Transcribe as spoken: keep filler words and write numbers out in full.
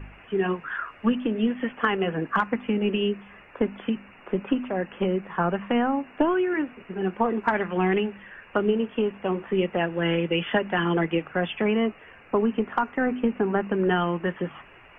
You know, we can use this time as an opportunity to teach, to teach our kids how to fail. Failure is, is an important part of learning, but many kids don't see it that way. They shut down or get frustrated. But we can talk to our kids and let them know this is